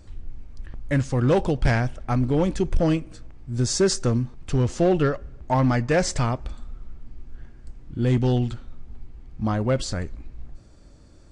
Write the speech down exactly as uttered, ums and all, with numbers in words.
And for local path, I'm going to point the system to a folder on my desktop labeled My Website.